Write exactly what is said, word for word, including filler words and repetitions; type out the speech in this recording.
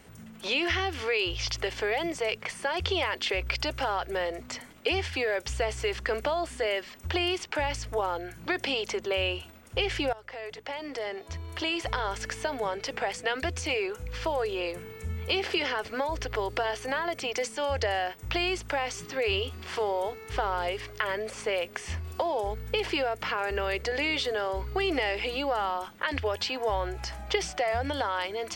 You have reached the Forensic Psychiatric Department. If you're obsessive-compulsive, please press one repeatedly. If you are codependent, please ask someone to press number two for you. If you have multiple personality disorder, please press three, four, five, and six. Or, if you are paranoid delusional, we know who you are and what you want. Just stay on the line until